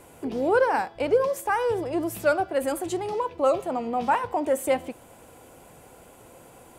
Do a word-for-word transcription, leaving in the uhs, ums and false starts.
Segura, ele não está ilustrando a presença de nenhuma planta, não, não vai acontecer a